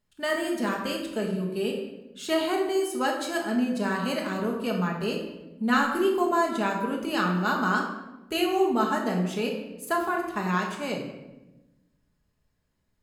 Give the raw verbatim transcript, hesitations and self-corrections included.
નરે જાતે જ કહ્યું કે શહેરને સ્વચ્છ અને જાહેર આરોગ્ય માટે નાગરિકોમાં જાગૃતિ આણવામાં તેઓ મહદઅંશે સફળ થયા છે.